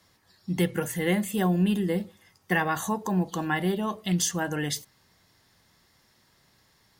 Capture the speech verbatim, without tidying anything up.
De procedencia humilde, trabajó como camarero en su adolescencia.